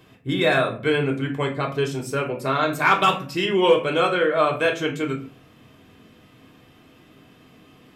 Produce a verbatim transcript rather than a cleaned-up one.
He uh, been in the three-point competition several times. How about the T-Whoop, another uh, veteran to the